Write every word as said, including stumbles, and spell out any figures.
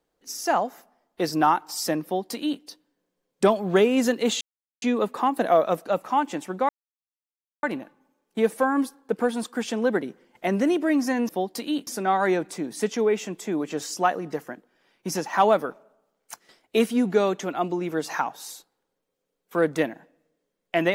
itself is not sinful to eat. Don't raise an issue of, confidence, of, of conscience regarding it. He affirms the person's Christian liberty. And then he brings in sinful to eat. Scenario two, situation two, which is slightly different. He says, however, if you go to an unbeliever's house for a dinner,